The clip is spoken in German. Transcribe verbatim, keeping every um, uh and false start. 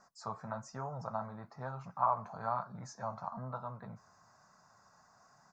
Zur Finanzierung seiner militärischen Abenteuer ließ er unter anderem den